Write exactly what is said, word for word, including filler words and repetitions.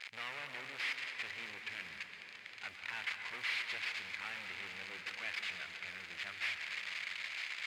Nala noticed that he returned, and passed close just in time to hear Millard's question and Kennedy answer.